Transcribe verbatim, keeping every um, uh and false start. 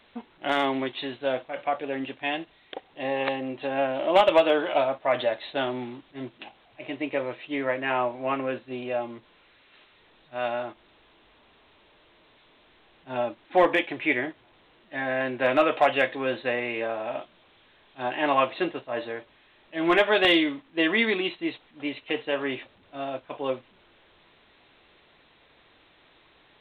um, which is uh, quite popular in Japan, and uh, a lot of other uh, projects. Um, and I can think of a few right now. One was the um, uh, uh, four-bit computer, and another project was a uh, uh, analog synthesizer. And whenever they they re-release these these kits every uh, couple of